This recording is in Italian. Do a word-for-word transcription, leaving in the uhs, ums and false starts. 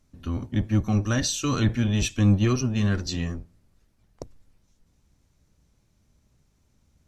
Il più complesso e il più dispendioso di energie.